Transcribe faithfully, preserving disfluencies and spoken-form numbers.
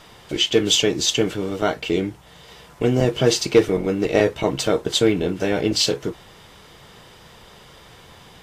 which demonstrate the strength of a vacuum. When they are placed together and when the air pumped out between them, they are inseparable.